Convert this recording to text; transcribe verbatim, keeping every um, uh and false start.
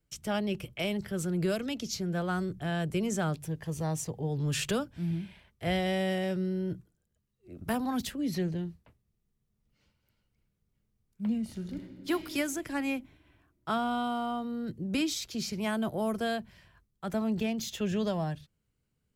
Titanic enkazını görmek için dalan e, denizaltı kazası olmuştu. Hı hı. E, ben buna çok üzüldüm. Niye üzüldün? Yok yazık hani um, beş kişi yani orada adamın genç çocuğu da var.